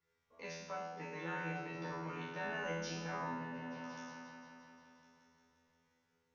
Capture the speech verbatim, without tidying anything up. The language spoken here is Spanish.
Es parte del área metropolitana de Chicago.